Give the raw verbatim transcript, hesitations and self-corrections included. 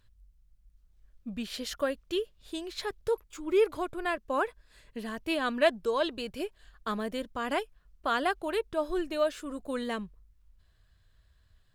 বিশেষ কয়েকটি হিংসাত্মক চুরির ঘটনার পর রাতে আমরা দল বেঁধে আমাদের পাড়ায় পালা করে টহল দেওয়া শুরু করলাম।